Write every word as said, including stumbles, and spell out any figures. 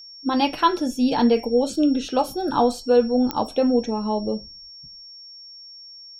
Man erkannte sie an der großen, geschlossenen Auswölbung auf der Motorhaube.